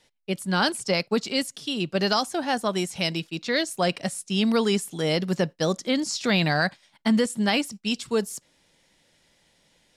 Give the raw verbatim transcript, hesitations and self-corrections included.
It's nonstick, which is key, but it also has all these handy features like a steam release lid with a built-in strainer and this nice Beechwood